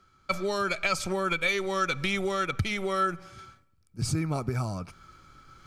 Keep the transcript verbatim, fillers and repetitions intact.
F word, an S word, an A word, a B word, a P word. The C might be hard.